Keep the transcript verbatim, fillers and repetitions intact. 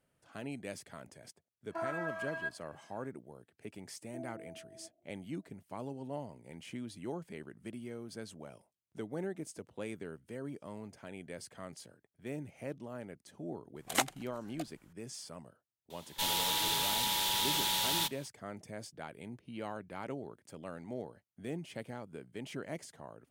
Tiny Desk Contest. The panel of judges are hard at work picking standout entries, and you can follow along and choose your favorite videos as well. The winner gets to play their very own Tiny Desk concert, then headline a tour with N P R Music this summer. Want to come along for the ride? Visit tiny desk contest dot n p r dot org to learn more, then check out the Venture X card